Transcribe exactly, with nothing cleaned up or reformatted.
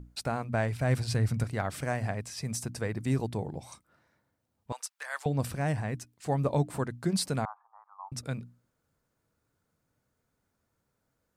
staan bij vijfenzeventig jaar vrijheid sinds de Tweede Wereldoorlog. Want de herwonnen vrijheid vormde ook voor de kunstenaar in Nederland een